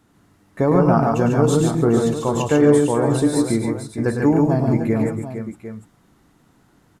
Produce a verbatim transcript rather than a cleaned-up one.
Kavanagh generously praised Costello's forensic skill, and the two men became